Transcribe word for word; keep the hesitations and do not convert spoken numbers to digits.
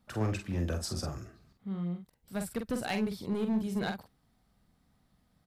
Faktoren spielen da zusammen. Hm. Was gibt es eigentlich neben diesen Ak-